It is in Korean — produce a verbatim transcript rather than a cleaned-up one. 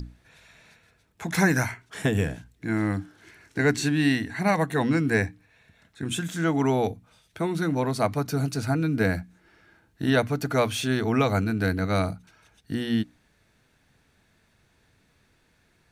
폭탄이다. 예. 어, 내가 집이 하나밖에 없는데 지금 실질적으로 평생 벌어서 아파트 한 채 샀는데 이 아파트 값이 올라갔는데 내가 이